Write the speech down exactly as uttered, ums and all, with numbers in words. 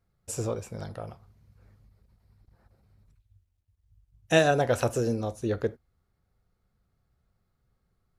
そうですね、なんかあの、えーなんか殺人のよく、